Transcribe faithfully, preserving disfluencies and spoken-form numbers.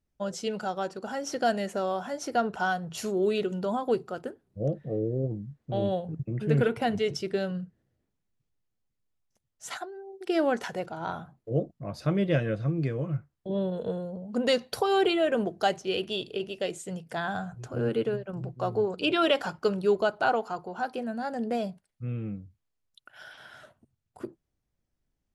어, 짐 가가지고 한 시간에서 한 시간 반 주 오 일 운동하고 있거든? 어? 오, 오, 어, 엄청 근데 열심히 그렇게 한 지 하는데? 지금 삼 개월 다 돼가. 어? 아, 삼 일이 아니라 삼 개월? 어, 어. 근데 토요일, 일요일은 못 가지. 애기, 애기가 있으니까. 토요일, 음, 일요일은 못 음, 가고, 일요일에 가끔 요가 따로 가고 하기는 하는데, 음. 그,